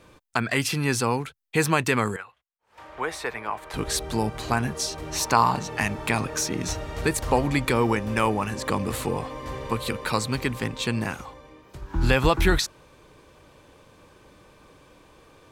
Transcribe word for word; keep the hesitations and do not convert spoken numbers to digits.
I'm eighteen years old. Here's my demo reel. We're setting off to explore planets, stars, and galaxies. Let's boldly go where no one has gone before. Book your cosmic adventure now. Level up your...